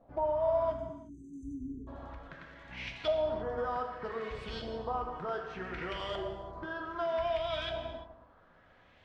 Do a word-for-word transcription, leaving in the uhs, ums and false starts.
Что жрет трусин за чужой спиной?